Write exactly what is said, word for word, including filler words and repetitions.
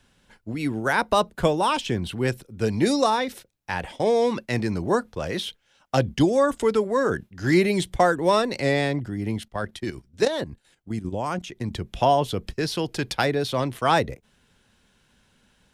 We wrap up Colossians with the new life at home and in the workplace, a door for the word, greetings part one and greetings part two. Then we launch into Paul's epistle to Titus on Friday.